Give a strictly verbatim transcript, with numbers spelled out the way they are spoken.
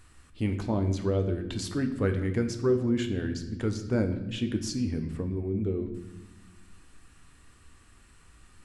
He inclines rather to street fighting against revolutionaries because then she could see him from the window.